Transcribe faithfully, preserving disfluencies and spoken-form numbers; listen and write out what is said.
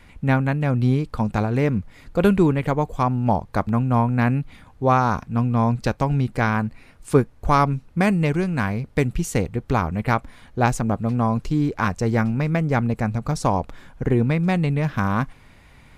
แนวนั้นแนวนี้ของแต่ละเล่มก็ต้องดูนะครับว่าความเหมาะกับน้องๆนั้นว่าน้องๆจะต้องมีการฝึกความแม่นในเรื่องไหนเป็นพิเศษหรือเปล่านะครับและสำหรับน้องๆที่อาจจะยังไม่แม่นยำในการทำข้อสอบหรือไม่แม่นในเนื้อหา